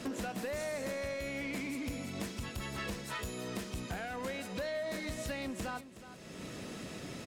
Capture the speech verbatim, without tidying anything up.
A day, every day seems a